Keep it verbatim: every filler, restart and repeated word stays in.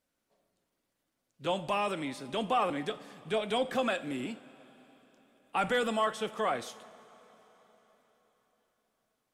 Don't bother me, he says. Don't bother me. Don't, don't, don't come at me. I bear the marks of Christ.